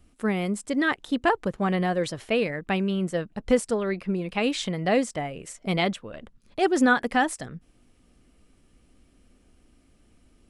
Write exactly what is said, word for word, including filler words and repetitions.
friends did not keep up with one another's affair by means of epistolary communication in those days in Edgewood. It was not the custom.